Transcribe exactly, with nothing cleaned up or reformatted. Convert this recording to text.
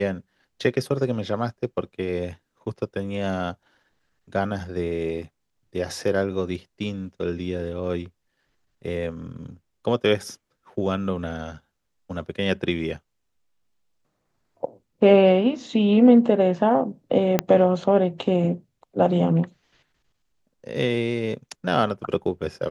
Bien. Che, qué suerte que me llamaste porque justo tenía ganas de, de hacer algo distinto el día de hoy. Em, ¿cómo te ves jugando una, una pequeña trivia? Ok, sí, me interesa, eh, pero ¿sobre qué hablaríamos? Eh, no, no te preocupes.